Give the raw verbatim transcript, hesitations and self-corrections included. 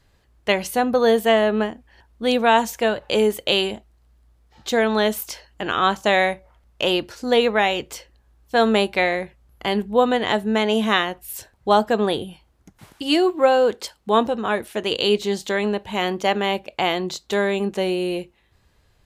their symbolism. Lee Roscoe is a journalist, an author, a playwright, filmmaker, and woman of many hats. Welcome, Lee. You wrote Wampum Art for the Ages during the pandemic and during the